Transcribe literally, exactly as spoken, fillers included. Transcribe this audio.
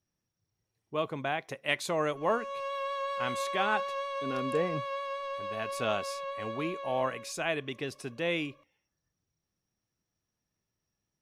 Welcome back to X R at Work. I'm Scott. And I'm Dane. And that's us. And we are excited because today